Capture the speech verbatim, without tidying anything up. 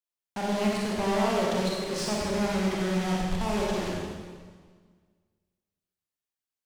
An extra-biologist is supplementary to an anthropology.